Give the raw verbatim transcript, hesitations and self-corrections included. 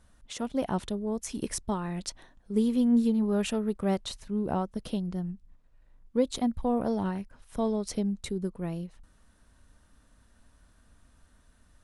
Shortly afterwards he expired, leaving universal regret throughout the kingdom. Rich and poor alike followed him to the grave.